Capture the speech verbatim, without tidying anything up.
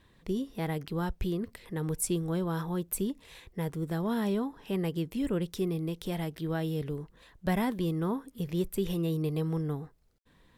ya rangi wa pink na mũting'oe wa white, na thutha wayo hena gĩthiũrũrĩ kĩnene kĩa rangi wa yellow. Mbarathi ĩno ĩthiĩte ihenya inene mũno.